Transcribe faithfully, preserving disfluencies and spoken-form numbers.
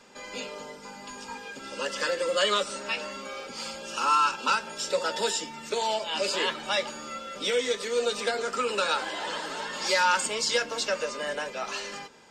お待ちかねでございます。はい、さあマッチとかトシ、どうトシ、はい、いよいよ自分の時間が来るんだが、いやー先週やってほしかったですね。なんか